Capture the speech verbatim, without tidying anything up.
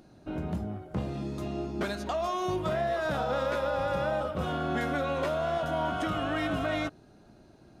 When it's over, we will all want to remain.